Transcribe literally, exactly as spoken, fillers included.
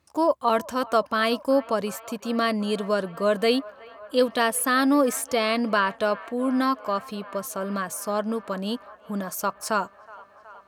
को अर्थ तपाईँको परिस्थितिमा निर्भर गर्दै एउटा सानो स्ट्यान्डबाट पूर्ण कफी पसलमा सर्नु पनि हुन सक्छ।